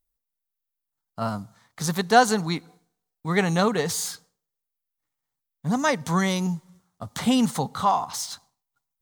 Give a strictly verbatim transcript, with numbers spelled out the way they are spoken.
Um, because if it doesn't, we, we're going to notice, and that might bring a painful cost.